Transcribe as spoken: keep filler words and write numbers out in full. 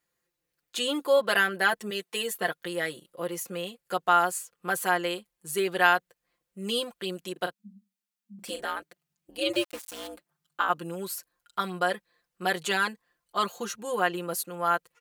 चीन को बरामदात में तेज तरक्की आई और इसमें कपास, मसाले, जेवरात, नीम कीमती पत्थर, दांत, गेंडे के सींग, आबनूस, अंबर, मरजान और खुशबू वाली मसनूआत